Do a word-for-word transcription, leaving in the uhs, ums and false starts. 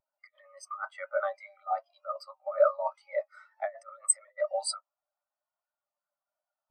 in this matchup, and I do like Yveltal quite a lot here. Uh, Dublin Timid also